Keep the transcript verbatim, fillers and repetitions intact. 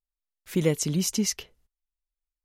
Filatelistisk.